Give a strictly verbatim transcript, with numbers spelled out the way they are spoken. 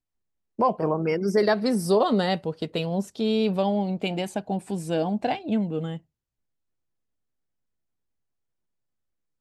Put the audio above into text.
Bom, pelo menos ele avisou, né? Porque tem uns que vão entender essa confusão traindo, né?